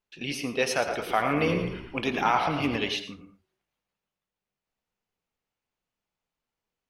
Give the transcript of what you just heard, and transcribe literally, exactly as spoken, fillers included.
ließ ihn deshalb gefangen nehmen und in Aachen hinrichten.